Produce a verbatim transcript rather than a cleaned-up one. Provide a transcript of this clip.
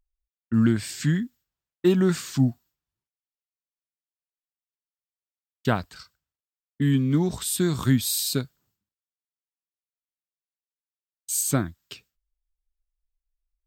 le fût et le fou. quatre. Une ours russe. cinq.